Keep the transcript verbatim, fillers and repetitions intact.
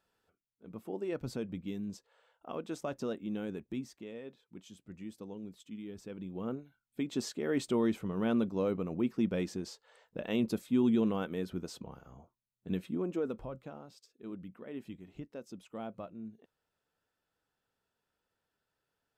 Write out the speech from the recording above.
Before the episode begins, I would just like to let you know that Be Scared, which is produced along with Studio seventy-one, features scary stories from around the globe on a weekly basis that aim to fuel your nightmares with a smile. And if you enjoy the podcast, it would be great if you could hit that subscribe button.